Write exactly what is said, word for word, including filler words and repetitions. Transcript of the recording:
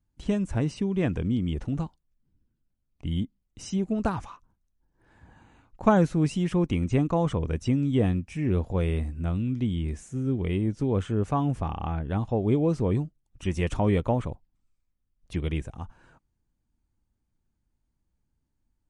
天才修炼的秘密通道。第一，吸功大法。快速吸收顶尖高手的经验、智慧、能力、思维、做事方法，然后为我所用，直接超越高手。举个例子啊，